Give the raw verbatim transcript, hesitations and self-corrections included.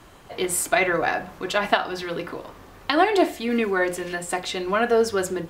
is spiderweb, which I thought was really cool. I learned a few new words in this section. One of those was